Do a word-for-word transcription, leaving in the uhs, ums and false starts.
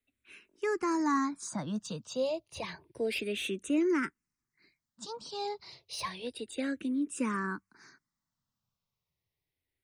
又到了小月姐姐讲故事的时间啦！今天小月姐姐要给你讲